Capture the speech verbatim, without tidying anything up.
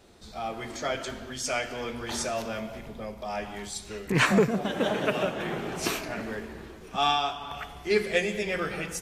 Uh, we've tried to recycle and resell them. People don't buy used spoons. It's kind of weird. Uh, if anything ever hits